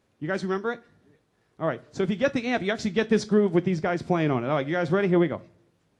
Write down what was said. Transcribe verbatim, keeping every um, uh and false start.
You guys remember it? All right, so if you get the amp, you actually get this groove with these guys playing on it. All right, you guys ready? Here we go.